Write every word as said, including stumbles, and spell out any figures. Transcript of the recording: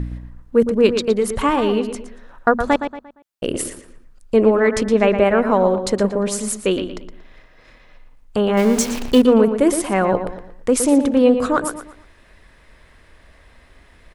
with which it is paved are placed in order to give a better hold to the horse's feet. And even with this help, they seem to be in constant